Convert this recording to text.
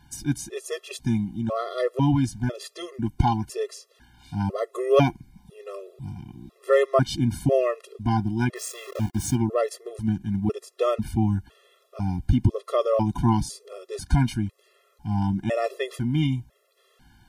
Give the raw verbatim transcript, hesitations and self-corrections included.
It's, it's, it's interesting. You know, I, I've always been a student of politics. Uh, I grew up, you know, uh, very much informed by the legacy of the civil rights movement and what it's done for uh, people of color all across uh, this country. Um, and I think for me,